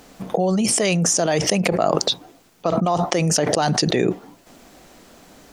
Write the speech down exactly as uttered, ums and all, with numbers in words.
Only things that I think about, but not things I plan to do.